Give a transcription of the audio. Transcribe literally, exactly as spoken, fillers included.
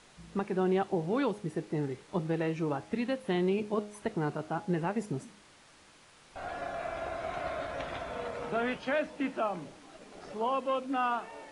Македонија овој осми септември одбележува три децении од стекнатата независност. Да ви честитам, слободна